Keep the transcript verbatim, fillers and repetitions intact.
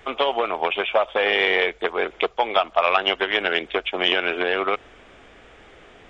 Entonces, bueno, pues eso hace que, que pongan para el año que viene veintiocho millones de euros